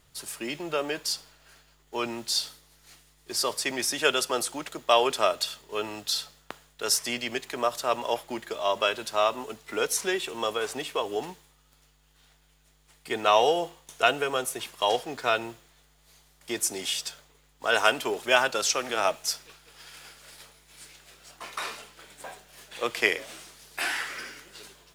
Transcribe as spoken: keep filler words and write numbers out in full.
zufrieden damit und ist auch ziemlich sicher, dass man es gut gebaut hat und dass die, die mitgemacht haben, auch gut gearbeitet haben. Und plötzlich, und man weiß nicht warum, genau dann, wenn man es nicht brauchen kann, geht es nicht. Mal Hand hoch, wer hat das schon gehabt? Okay.